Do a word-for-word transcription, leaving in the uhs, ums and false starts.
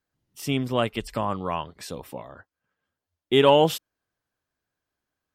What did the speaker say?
seems like it's gone wrong so far. It all